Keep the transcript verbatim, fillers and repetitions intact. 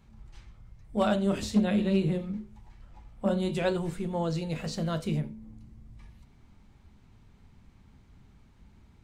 وأن يحسن إليهم وأن يجعله في موازين حسناتهم.